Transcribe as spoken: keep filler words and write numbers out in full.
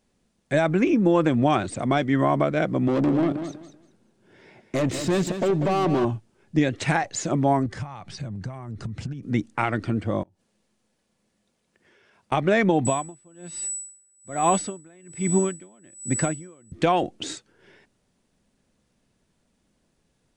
And I believe more than once. I might be wrong about that, but more than once. And since Obama, the attacks among cops have gone completely out of control. I blame Obama for this, but I also blame the people who are doing it, because you adults